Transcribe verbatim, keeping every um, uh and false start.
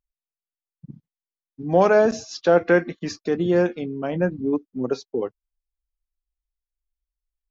Moraes started his career in minor youth motorsport.